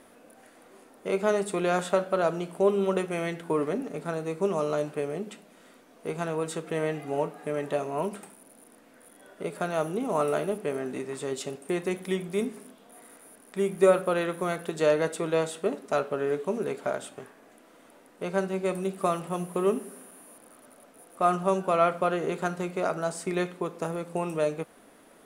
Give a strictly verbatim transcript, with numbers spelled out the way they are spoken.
এখানে চলে আসার পর আপনি কোন মোডে পেমেন্ট করবেন, এখানে দেখুন অনলাইন পেমেন্ট, এখানে বলছে পেমেন্ট মোড, পেমেন্ট অ্যামাউন্ট, এখানে আপনি অনলাইনে পেমেন্ট দিতে চাইছেন, পেতে ক্লিক দিন। ক্লিক দেওয়ার পর এরকম একটা জায়গা চলে আসবে, তারপর এরকম লেখা আসবে, এখান থেকে আপনি কনফার্ম করুন। কনফার্ম করার পরে এখান থেকে আপনার সিলেক্ট করতে হবে কোন ব্যাংকে